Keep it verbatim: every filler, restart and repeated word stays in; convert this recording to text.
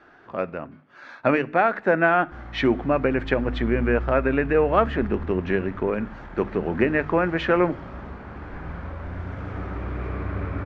האדם. המרפאה הקטנה שהוקמה ב-אלף תשע מאות שבעים ואחת על ידי הוריו של דוקטור ג'רי כהן, דוקטור אוגניה כהן ושלום